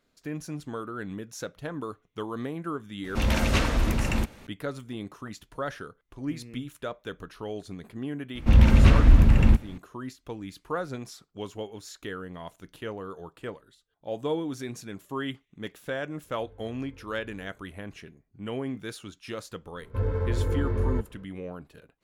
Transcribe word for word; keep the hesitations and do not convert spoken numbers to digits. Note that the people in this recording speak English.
Stinson's murder in mid-September, the remainder of the year passed. Because of the increased pressure, police mm-hmm. beefed up their patrols in the community and started to think the increased police presence was what was scaring off the killer or killers. Although it was incident-free, McFadden felt only dread and apprehension, knowing this was just a break. His fear proved to be warranted.